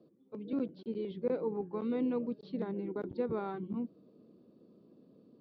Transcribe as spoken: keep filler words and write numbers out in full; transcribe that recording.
ubyukirijwe ubugome no gukiranirwa by'abantu